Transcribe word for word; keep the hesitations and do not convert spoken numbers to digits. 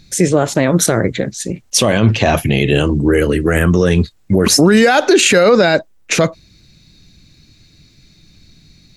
Jesse's last name. I'm sorry, Jesse. Sorry, I'm caffeinated. I'm really rambling. We're... Were you at the show that Chuck